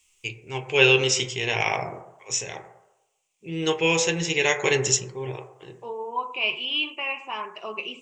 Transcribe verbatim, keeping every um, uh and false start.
Eh, No puedo ni siquiera, o sea, no puedo hacer ni siquiera cuarenta y cinco grados. Ok, interesante. Ok, y